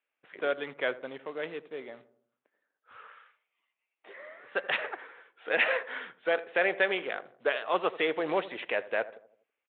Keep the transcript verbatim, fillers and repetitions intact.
Sterling kezdeni fog a hétvégén? Szerintem igen. De az a szép, hogy most is kezdett.